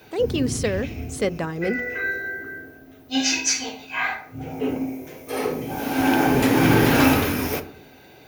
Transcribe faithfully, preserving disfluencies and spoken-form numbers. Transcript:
Thank you, sir, said Diamond. 이십 층입니다.